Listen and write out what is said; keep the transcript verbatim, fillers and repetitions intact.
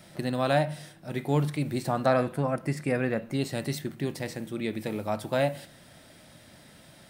देने वाला है। रिकॉर्ड्स की भी शानदार है दोस्तों, अड़तीस की एवरेज रहती है, सैंतीस फिफ्टी और छः सेंचुरी अभी तक लगा चुका है।